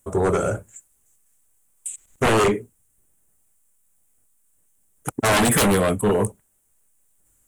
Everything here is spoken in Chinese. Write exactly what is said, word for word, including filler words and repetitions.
多的会，哦，你可能没玩过。